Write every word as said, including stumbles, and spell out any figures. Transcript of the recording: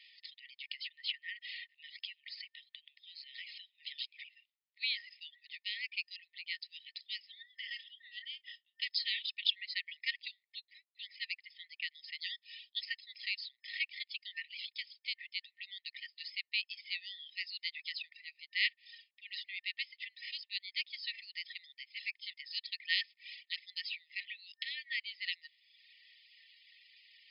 de l'Éducation nationale, marquée, on le sait, par de nombreuses réformes. Virginie Riva. Oui, réforme du bac, école obligatoire à trois ans, des réformes menées au cas de charge par Jean-Michel Blanquer qui ont beaucoup coincé avec des syndicats d'enseignants. En cette rentrée, ils sont très critiques envers l'efficacité du dédoublement de classes de C P et C E un en réseau d'éducation prioritaire. Pour le S N U I P P, c'est une fausse bonne idée qui se fait au détriment des effectifs des autres classes. La Fondation Vers le Haut a analysé la menace.